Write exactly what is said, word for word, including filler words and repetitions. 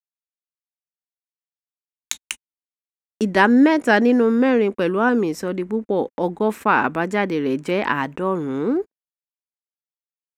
Ìdá mẹ́ta nínú mẹ́rin pẹ̀lú àmì ìsọdipúpọ̀ ọgọ́fà àbájáde rẹ̀ jẹ́ àádọ́rùn-ún.